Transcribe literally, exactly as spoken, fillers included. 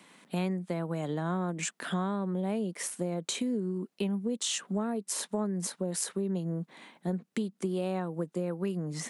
And there were large, calm lakes there too, in which white swans were swimming and beat the air with their wings.